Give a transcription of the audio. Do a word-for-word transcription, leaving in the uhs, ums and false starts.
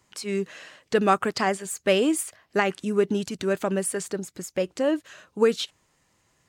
to democratize a space, like you would need to do it from a systems perspective, which